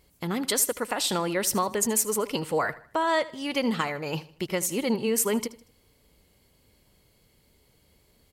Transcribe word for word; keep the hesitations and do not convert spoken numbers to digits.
And I'm just the professional your small business was looking for. But you didn't hire me because you didn't use LinkedIn.